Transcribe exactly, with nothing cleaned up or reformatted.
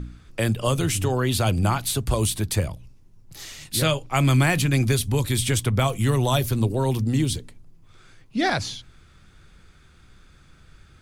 and other stories I'm not supposed to tell. So yep. I'm imagining this book is just about your life in the world of music. Yes.